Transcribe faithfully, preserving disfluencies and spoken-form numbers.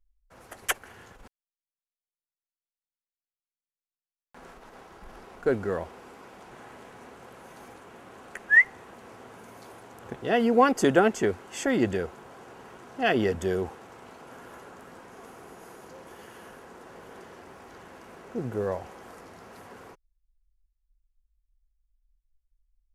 Good girl. Yeah, you want to, don't you? Sure you do. Yeah, you do. Good girl.